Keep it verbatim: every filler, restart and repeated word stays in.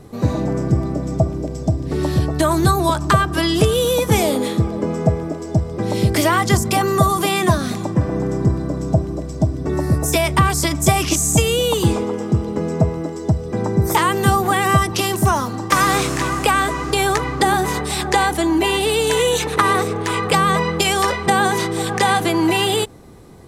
Don't know what I believe in, 'cause I just kept moving on. Said I should take a seat, I know where I came from. I got new love, loving me. I got new love, loving me.